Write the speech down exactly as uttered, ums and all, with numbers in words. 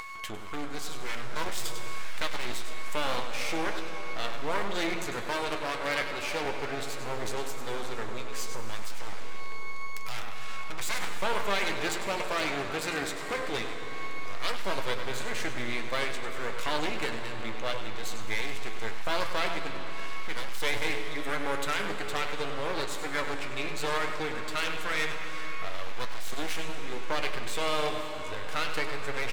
to improve. This is where most companies fall short. Uh, warm leads that are followed up on right after the show will produce more results than those that are weeks or months from. Uh, number seven, qualify and disqualify your visitors quickly. Uh, unqualified visitors should be invited to refer a colleague and, and be politely disengaged. If they're qualified, you can you know, say, hey, you've earned more time, we can talk a little more, let's figure out what your needs are, including the time frame, uh, what the solution your product can solve, their contact information,